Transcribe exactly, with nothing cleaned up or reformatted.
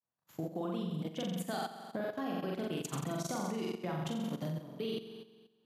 福国利民的政策，而他也会特别强调效率，让政府的努力